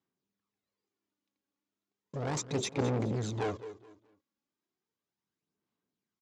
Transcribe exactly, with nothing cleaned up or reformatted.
Ласточкино гнездо.